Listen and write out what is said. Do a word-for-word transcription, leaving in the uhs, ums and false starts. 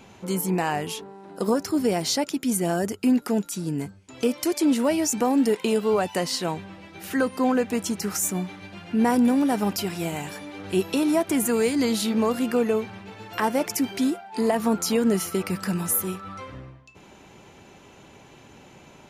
Des images. Retrouvez à chaque épisode une comptine et toute une joyeuse bande de héros attachants. Flocon le petit ourson, Manon l'aventurière et Elliot et Zoé les jumeaux rigolos. Avec Toupie, l'aventure ne fait que commencer.